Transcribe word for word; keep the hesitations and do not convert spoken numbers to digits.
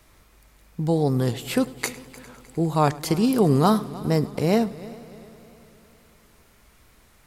Bonetjukk. Hun har tre unger, men jeg